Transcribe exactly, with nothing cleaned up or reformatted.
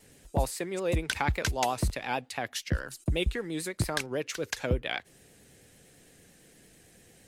while simulating packet loss to add texture. Make your music sound rich with codec.